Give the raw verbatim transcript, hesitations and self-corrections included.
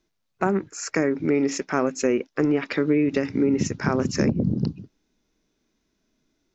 Bansko Municipality and Yakoruda Municipality.